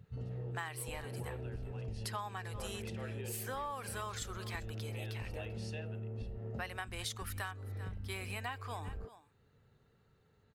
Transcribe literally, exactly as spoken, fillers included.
مرضیه رو دیدم. تا منو دید زار زار شروع کرد به گریه کردن، ولی من بهش گفتم گریه نکن.